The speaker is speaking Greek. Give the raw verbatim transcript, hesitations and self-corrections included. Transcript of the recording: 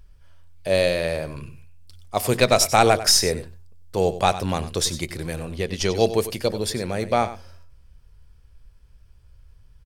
ε, αφού καταστάλαξε το Batman το συγκεκριμένο. Γιατί και εγώ που ευκήκα από το σινεμά είπα